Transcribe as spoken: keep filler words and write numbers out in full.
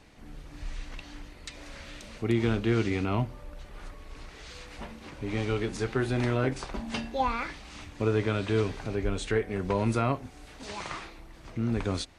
What are you gonna do, do you know? Are you gonna go get zippers in your legs? Yeah. What are they gonna do? Are they gonna straighten your bones out? Yeah. Hmm, they're gonna